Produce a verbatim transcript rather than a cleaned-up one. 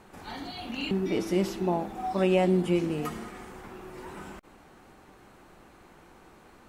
This is smoked Korean jelly.